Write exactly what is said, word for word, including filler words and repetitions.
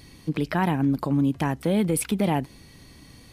implicarea în comunitate, deschiderea